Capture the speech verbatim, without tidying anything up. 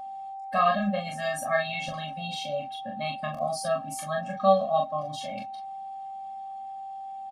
Garden vases are usually V-shaped, but they can also be cylindrical or bowl-shaped.